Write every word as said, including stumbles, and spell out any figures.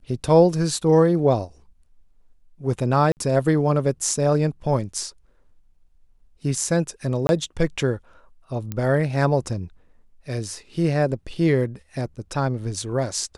He told his story well, with an eye to every one of its salient points. He sent an alleged picture of Barry Hamilton as he had appeared at the time of his arrest.